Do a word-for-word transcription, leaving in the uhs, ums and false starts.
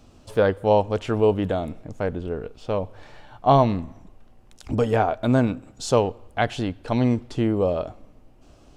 I feel like, well, let your will be done if I deserve it. So, um, but yeah, and then, so actually coming to, uh,